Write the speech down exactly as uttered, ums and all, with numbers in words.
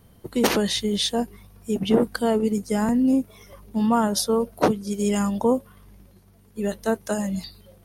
kwifashisha ibyuka biryani mu maso kugirango ibatatanye